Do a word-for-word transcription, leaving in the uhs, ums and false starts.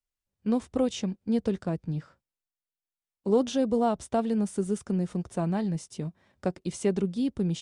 Но, впрочем, не только от них. Лоджия была обставлена с изысканной функциональностью, как и все другие помещения.